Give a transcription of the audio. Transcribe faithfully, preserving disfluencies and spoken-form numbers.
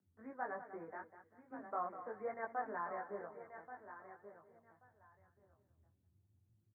Viva la sera, il boss viene a parlare a Veronica.